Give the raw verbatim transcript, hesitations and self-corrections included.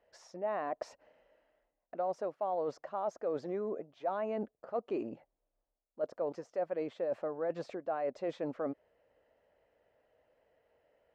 snacks. It also follows Costco's new giant cookie. Let's go to Stephanie Schiff, a registered dietitian from